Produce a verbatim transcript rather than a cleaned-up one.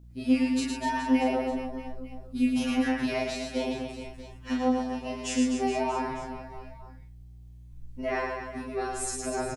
You do not know, you cannot yet think how loving and true they are. Now you must go.